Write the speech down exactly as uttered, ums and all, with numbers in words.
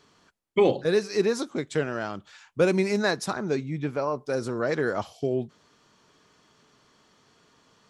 Cool. It is. It is a quick turnaround. But I mean, in that time, though, you developed as a writer a whole